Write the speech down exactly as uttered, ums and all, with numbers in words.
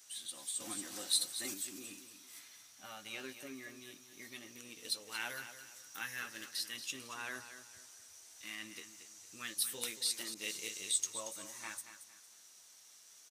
This is also on your list of things you need. Uh, the other thing you're, need, you're going to need is a ladder. I have an extension ladder, and when it's fully extended, it is twelve and a half